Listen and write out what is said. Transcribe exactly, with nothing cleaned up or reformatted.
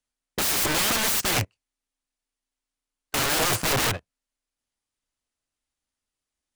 Not a mistake. Don't ever forget it.